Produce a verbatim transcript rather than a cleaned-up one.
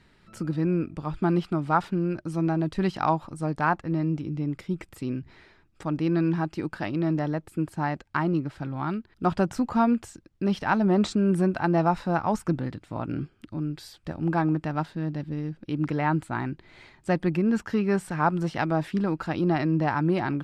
Zu gewinnen braucht man nicht nur Waffen, sondern natürlich auch SoldatInnen, die in den Krieg ziehen. Von denen hat die Ukraine in der letzten Zeit einige verloren. Noch dazu kommt, nicht alle Menschen sind an der Waffe ausgebildet worden. Und der Umgang mit der Waffe, der will eben gelernt sein. Seit Beginn des Krieges haben sich aber viele UkrainerInnen der Armee angeschlossen.